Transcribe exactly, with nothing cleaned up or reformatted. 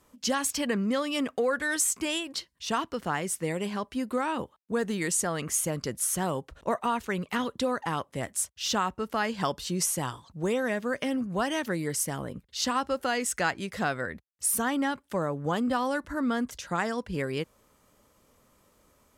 Just hit a million orders stage? Shopify's there to help you grow. Whether you're selling scented soap or offering outdoor outfits, Shopify helps you sell. Wherever and whatever you're selling, Shopify's got you covered. Sign up for a one dollar per month trial period